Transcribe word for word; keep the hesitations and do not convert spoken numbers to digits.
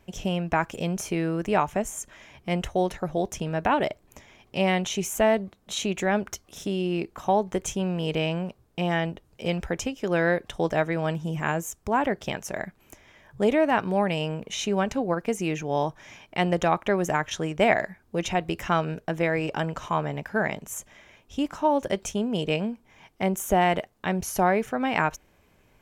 came back into the office and told her whole team about it. And she said she dreamt he called the team meeting and in particular told everyone he has bladder cancer. Later that morning, she went to work as usual, and the doctor was actually there, which had become a very uncommon occurrence. He called a team meeting and said, "I'm sorry for my absence.